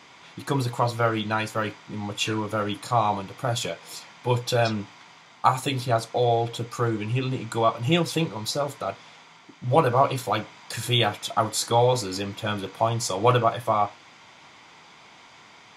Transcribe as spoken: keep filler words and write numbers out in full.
he comes across very nice, very mature, very calm under pressure. But um, I think he has all to prove, and he'll need to go out and he'll think to himself that, what about if like Kvyat outscores us in terms of points, or what about if our